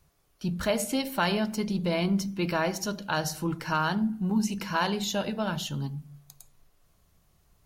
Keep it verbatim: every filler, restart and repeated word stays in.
Die Presse feierte die Band begeistert als Vulkan musikalischer Überraschungen.